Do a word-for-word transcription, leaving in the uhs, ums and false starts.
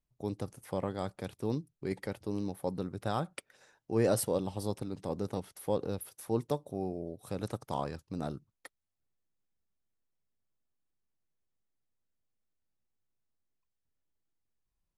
وانت بتتفرج على الكرتون، وايه الكرتون المفضل بتاعك، وايه أسوأ اللحظات اللي انت قضيتها في طفول- في طفولتك وخلتك تعيط من قلبك.